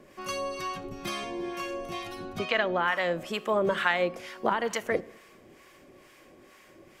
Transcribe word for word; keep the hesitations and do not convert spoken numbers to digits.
You get a lot of people on the hike, a lot of different